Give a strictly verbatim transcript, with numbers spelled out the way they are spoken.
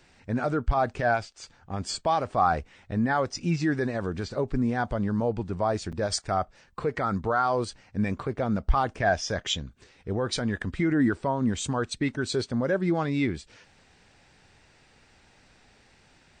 and other podcasts on Spotify. And now it's easier than ever. Just open the app on your mobile device or desktop, click on Browse, and then click on the podcast section. It works on your computer, your phone, your smart speaker system, whatever you want to use.